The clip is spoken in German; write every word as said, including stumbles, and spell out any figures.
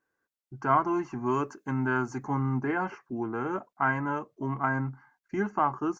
Dadurch wird in der Sekundärspule eine um ein Vielfaches